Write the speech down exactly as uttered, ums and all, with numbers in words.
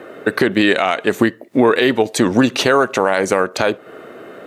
There could be, uh, if we were able to recharacterize our type